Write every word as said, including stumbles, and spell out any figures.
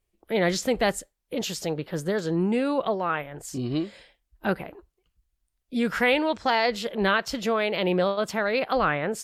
you know, I just think that's interesting because there's a new alliance. Mm-hmm. Okay. Ukraine will pledge not to join any military alliance.